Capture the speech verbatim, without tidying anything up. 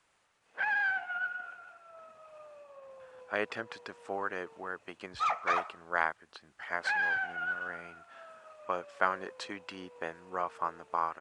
I attempted to ford it where it begins to break in rapids and passing over the moraine, but found it too deep and rough on the bottom.